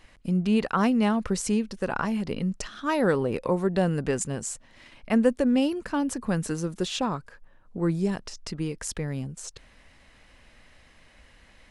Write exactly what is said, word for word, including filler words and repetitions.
Indeed, I now perceived that I had entirely overdone the business, and that the main consequences of the shock were yet to be experienced.